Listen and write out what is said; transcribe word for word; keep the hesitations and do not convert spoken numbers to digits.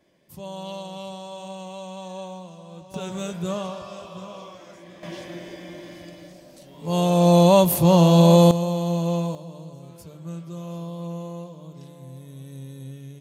ما فات